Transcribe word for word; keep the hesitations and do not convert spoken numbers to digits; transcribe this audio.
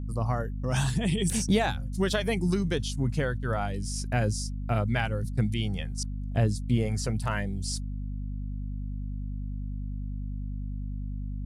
the heart, right? Yeah, which I think Lubitsch would characterize as a matter of convenience, as being sometimes